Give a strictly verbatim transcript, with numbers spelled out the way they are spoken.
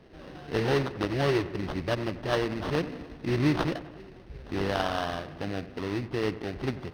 Εγώ de modo principalmente a M C y Rusia, que a, como producto del conflicto.